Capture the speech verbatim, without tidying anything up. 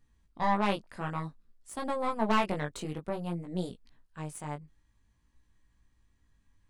All right, Colonel. Send along a wagon or two to bring in the meat, I said.